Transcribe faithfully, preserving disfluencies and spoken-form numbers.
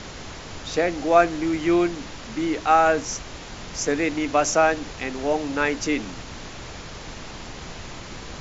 Shangguan Liuyun, B R Sreenivasan and Wong Nai Chin.